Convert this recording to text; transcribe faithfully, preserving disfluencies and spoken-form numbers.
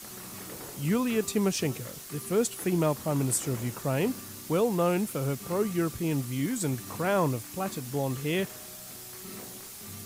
Yulia Tymoshenko, the first female Prime Minister of Ukraine, well known for her pro-European views and crown of plaited blonde hair,